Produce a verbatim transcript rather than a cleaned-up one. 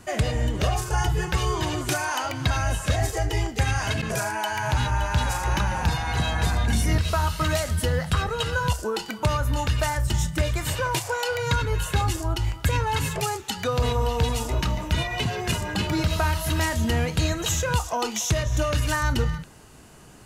Zip operator, I don't know. Work the boys move fast, you should take it slow. When we on it, someone tell us when to go. Beatbox imaginary in the show, or your shirt toes lined up.